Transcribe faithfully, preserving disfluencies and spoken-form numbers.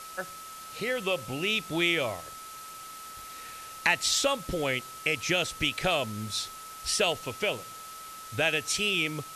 Here the bleep we are. At some point, it just becomes self-fulfilling that a team